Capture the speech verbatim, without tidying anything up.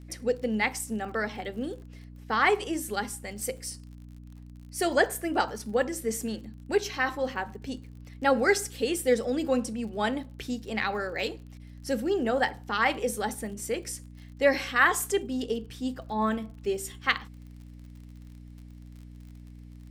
with the next number ahead of me, five is less than six. So let's think about this. What does this mean? Which half will have the peak? Now, worst case, there's only going to be one peak in our array. So if we know that five is less than six, there has to be a peak on this half.